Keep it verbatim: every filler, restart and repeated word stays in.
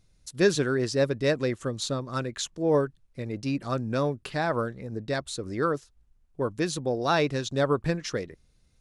This visitor is evidently from some unexplored and indeed unknown cavern in the depths of the earth, where visible light has never penetrated.